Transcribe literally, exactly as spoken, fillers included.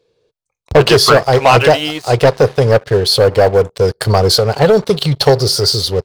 Okay, so I, I, got, I got the thing up here, so I got what the commodities are. I don't think you told us this is what